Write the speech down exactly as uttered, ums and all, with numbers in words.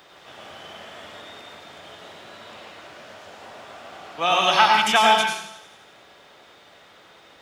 Well, the happy times